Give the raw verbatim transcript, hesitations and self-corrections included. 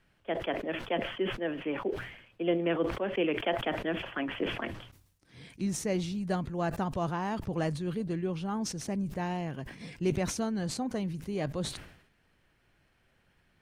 quatre quatre neuf, quatre six neuf zéro et le numéro de poste est le quatre quatre neuf, cinq six cinq. Il s'agit d'emplois temporaires pour la durée de l'urgence sanitaire. Les personnes sont invitées à postuler